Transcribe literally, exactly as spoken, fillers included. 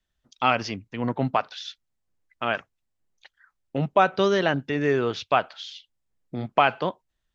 A ver, sí, tengo uno con patos. A ver, un pato delante de dos patos. Un pato